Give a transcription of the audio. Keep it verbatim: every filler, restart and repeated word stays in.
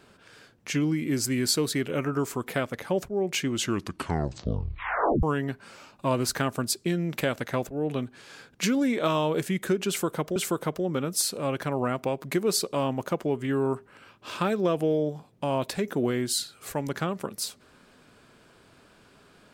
Julie is the associate editor for Catholic Health World. She was here at the conference, uh, this conference in Catholic Health World. And Julie, uh, if you could just for a couple, just for a couple of minutes uh, to kind of wrap up, give us um, a couple of your high-level uh, takeaways from the conference.